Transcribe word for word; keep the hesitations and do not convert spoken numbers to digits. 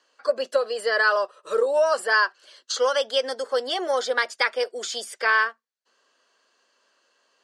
Ako by to vyzeralo? Hrôza. Človek jednoducho nemôže mať také ušiská.